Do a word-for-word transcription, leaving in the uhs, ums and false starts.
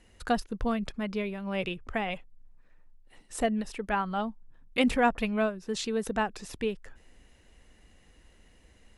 Discuss the point, my dear young lady, pray, said Mister Brownlow, interrupting Rose as she was about to speak.